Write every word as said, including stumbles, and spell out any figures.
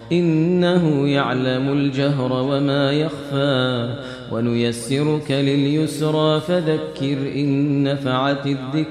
إنه يعلم الجهر وما يخفى ونيسرك لليسرى فذكر إن نفعت الذكر